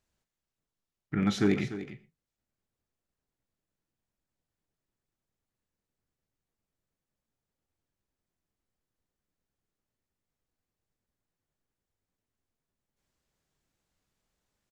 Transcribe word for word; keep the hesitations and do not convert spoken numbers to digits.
pero no sé de qué.